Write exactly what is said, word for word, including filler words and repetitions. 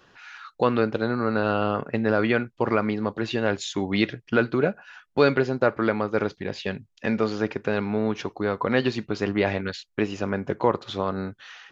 Cuando entran en una, en el avión por la misma presión al subir la altura, pueden presentar problemas de respiración. Entonces hay que tener mucho cuidado con ellos y pues el viaje no es precisamente corto, son